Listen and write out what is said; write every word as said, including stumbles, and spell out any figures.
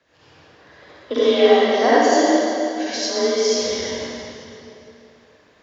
реализация шестая серия